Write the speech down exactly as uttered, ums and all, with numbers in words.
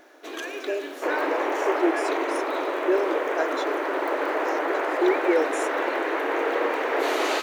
Gates, producers Bill McCutcheon and Fu Wilson.